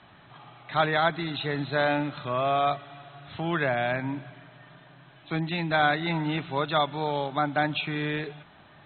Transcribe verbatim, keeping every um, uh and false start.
卡里阿蒂先生和夫人，尊敬的印尼佛教部万丹区